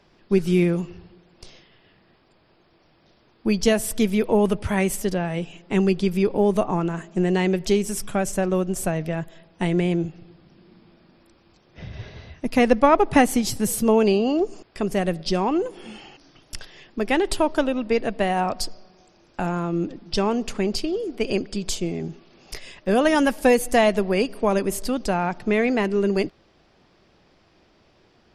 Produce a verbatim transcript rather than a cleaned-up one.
with you. We just give you all the praise today, and we give you all the honour. In the name of Jesus Christ, our Lord and Saviour. Amen. Okay, the Bible passage this morning comes out of John. We're going to talk a little bit about um, John twenty, the empty tomb. Early on the first day of the week, while it was still dark, Mary Magdalene went